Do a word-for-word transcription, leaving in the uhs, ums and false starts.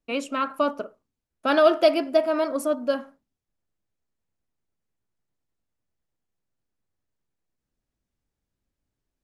يعيش معاك فترة. فانا قلت اجيب ده كمان قصاد ده.